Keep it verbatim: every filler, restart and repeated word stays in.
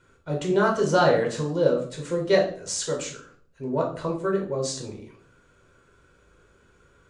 I do not desire to live to forget this scripture and what comfort it was to me.